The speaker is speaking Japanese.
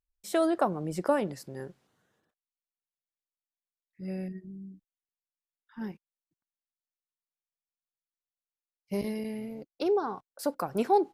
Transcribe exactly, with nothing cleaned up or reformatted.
日照時間が短いんですね。へえ。はい。へえ。今、そっか、日本っ